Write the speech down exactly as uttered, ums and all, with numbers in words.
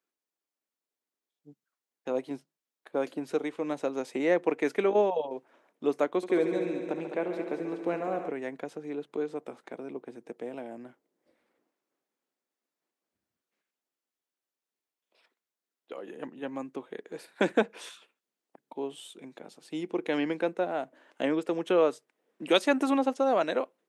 Cada quien cada quien se rifa una salsa. Sí, eh, porque es que luego los tacos que venden están bien caros y casi no les pone nada, pero ya en casa sí les puedes atascar de lo que se te pegue la gana. Yo ya, ya me antojé. Tacos en casa. Sí, porque a mí me encanta, a mí me gusta mucho las- Yo hacía antes una salsa de habanero